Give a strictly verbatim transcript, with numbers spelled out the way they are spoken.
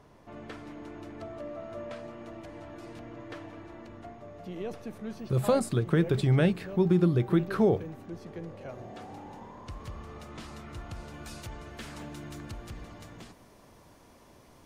The first liquid that you make will be the liquid core.